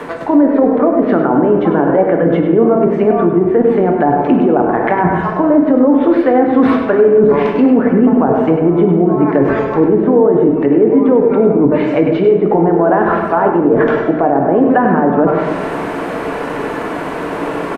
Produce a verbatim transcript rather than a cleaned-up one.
Começou profissionalmente na década de mil novecentos e sessenta e de lá pra cá colecionou sucessos, prêmios e um rico acervo de músicas. Por isso hoje, treze de outubro, é dia de comemorar Fagner. O parabéns da rádio.